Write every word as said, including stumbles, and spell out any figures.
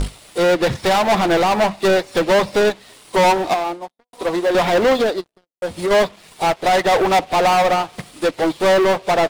eh, deseamos, anhelamos que se goce con uh, nosotros. Y de Dios, aleluya, y que Dios uh, traiga una palabra de consuelo para